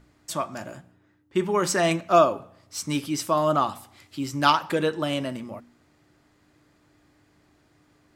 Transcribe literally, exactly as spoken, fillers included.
swap meta. People were saying, oh, Sneaky's fallen off. He's not good at lane anymore.